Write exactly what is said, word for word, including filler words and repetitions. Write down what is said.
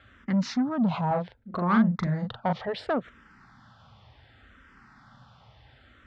and she would have gone to it of herself.